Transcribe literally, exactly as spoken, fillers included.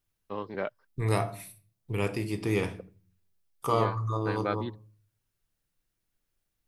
Oh enggak. Enggak. Berarti gitu ya. Iya, selain babi. Kalau